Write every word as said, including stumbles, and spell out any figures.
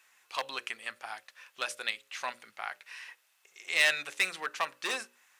Republican impact, less than a Trump impact. And the things where Trump did